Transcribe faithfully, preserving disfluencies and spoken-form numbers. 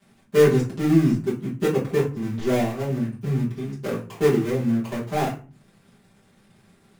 They are displeased if you pick a person's jaw and their singing tastes are cordial and their quartet.